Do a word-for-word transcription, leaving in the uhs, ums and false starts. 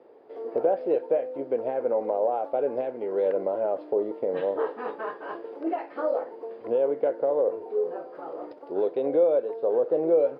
If that's the effect you've been having on my life, I didn't have any red in my house before you came along. We got color. Yeah, we got color. We do have color. Looking good. It's a looking good.